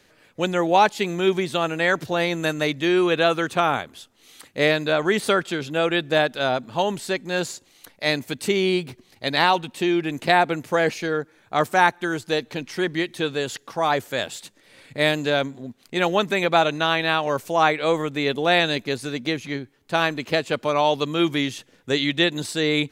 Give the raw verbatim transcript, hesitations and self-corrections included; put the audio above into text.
when they're watching movies on an airplane than they do at other times. And uh, researchers noted that uh, homesickness and fatigue and altitude and cabin pressure are factors that contribute to this cry fest. And, um, you know, one thing about a nine-hour flight over the Atlantic is that it gives you time to catch up on all the movies that you didn't see